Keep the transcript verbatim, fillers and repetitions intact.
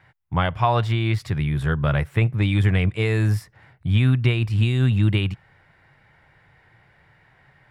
My apologies to the user, but I think the username is you date you, you date